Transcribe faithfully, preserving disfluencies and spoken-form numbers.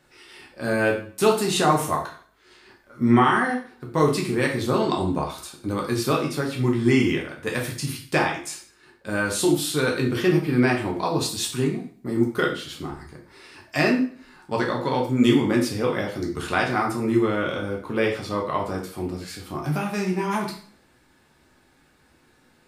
Uh, dat is jouw vak. Maar het politieke werk is wel een ambacht. En dat is wel iets wat je moet leren. De effectiviteit. Uh, soms uh, in het begin heb je de neiging om op alles te springen, maar je moet keuzes maken. En wat ik ook al op nieuwe mensen heel erg, en ik begeleid een aantal nieuwe uh, collega's ook altijd, van dat ik zeg van, en waar wil je nou uit?